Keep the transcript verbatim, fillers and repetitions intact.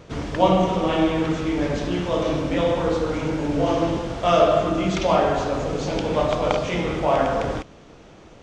One for the Miami University Men's Ski Club in the male chorus version, and one uh, for these choirs, uh, for the Central Bucks West Chamber Choir.